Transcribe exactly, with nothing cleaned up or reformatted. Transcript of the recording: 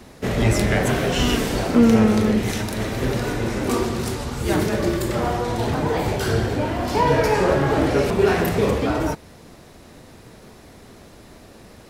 Instagram fish. Mm. Yeah.